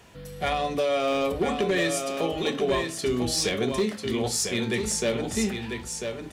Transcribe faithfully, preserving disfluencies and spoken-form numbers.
And uh, water-based only go up to seventy, gloss index seventy.